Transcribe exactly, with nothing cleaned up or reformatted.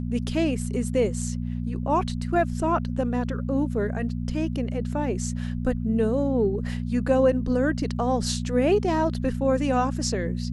The case is this. You ought to have thought the matter over and taken advice, but no, you go and blurt it all straight out before the officers.